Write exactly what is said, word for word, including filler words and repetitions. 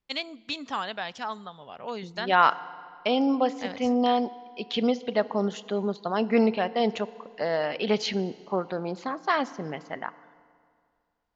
Senin bin tane belki anlamı var. O yüzden Ya, en evet. basitinden ikimiz bile konuştuğumuz zaman günlük hayatta en çok, eee, iletişim kurduğum insan sensin mesela.